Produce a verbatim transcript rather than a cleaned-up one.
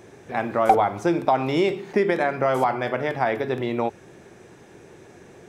Android วันซึ่งตอนนี้ที่เป็น Android วันในประเทศไทยก็จะมีโน